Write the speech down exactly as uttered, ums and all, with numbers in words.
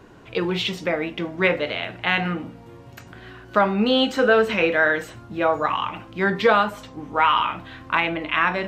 It was just very derivative. And from me to those haters, you're wrong. You're just wrong. I am an avid